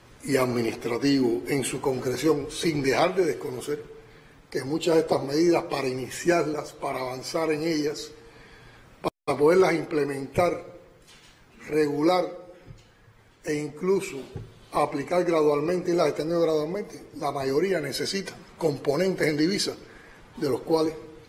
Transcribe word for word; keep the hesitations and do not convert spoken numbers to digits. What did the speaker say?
y administrativo en su concreción, sin dejar de desconocer que muchas de estas medidas, para iniciarlas, para avanzar en ellas, para poderlas implementar, regular e incluso aplicar gradualmente y las extender gradualmente, la mayoría necesita componentes en divisa, de los cuales